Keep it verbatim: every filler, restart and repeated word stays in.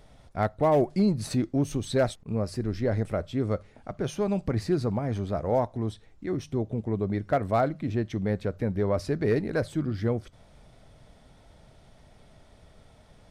A qual índice o sucesso numa cirurgia refrativa, a pessoa não precisa mais usar óculos. E eu estou com o Clodomir Carvalho, que gentilmente atendeu a C B N, ele é cirurgião